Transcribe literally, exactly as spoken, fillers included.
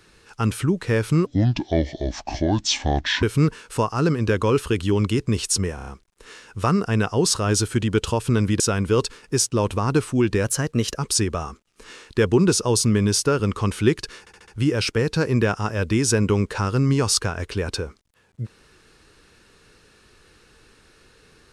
An Flughäfen und auch auf Kreuzfahrtschiffen, vor allem in der Golfregion, geht nichts mehr. Wann eine Ausreise für die Betroffenen wieder sein wird, ist laut Wadefuhl derzeit nicht absehbar. Der Bundesaußenminister in Konflikt, wie er später in der A R D-Sendung Karen Mioska erklärte.